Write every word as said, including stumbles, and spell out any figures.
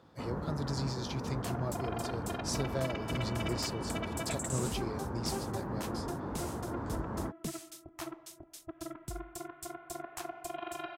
What kinds of diseases do you think you might be able to survey using this sort of technology and these sorts of networks?